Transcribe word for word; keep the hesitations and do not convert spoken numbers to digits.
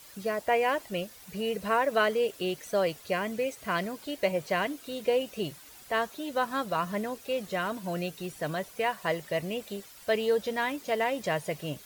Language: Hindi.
यातायात में भीड़भाड़ वाले एक सौ इक्यानवे स्थानों की पहचान की गई थी, ताकि वहां वाहनों के जाम होने की समस्या हल करने की परियोजनाएं चलाई जा सकें।